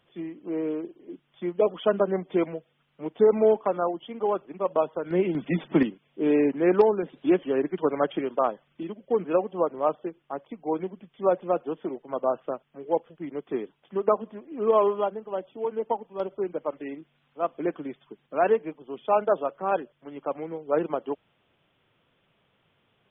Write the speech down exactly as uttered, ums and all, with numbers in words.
tida kushanda nemutemo mutemo kana uchinge wadzimba basa neindiscipline nelawless behavior iri kuitwa nemachiremba aya iri kukonzera kuti vanhu vase hatigoni kuti tivati vadzoserwe kumabasa munguva pfupi inotevera. Tinoda kuti ivavo vanenge vachionekwa kuti vari kuenda pamberi vablacklistwe varege kuzoshanda zvakare munyika muno vari madhokota.